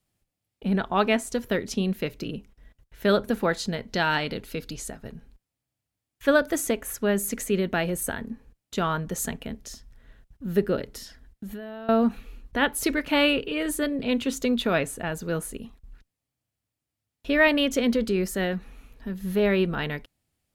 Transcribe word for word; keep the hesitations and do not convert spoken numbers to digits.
In August of thirteen fifty, Philip the Fortunate died at fifty-seven. Philip the Sixth was succeeded by his son, John the Second, the Good, though that sobriquet is an interesting choice, as we'll see. Here I need to introduce a, a very minor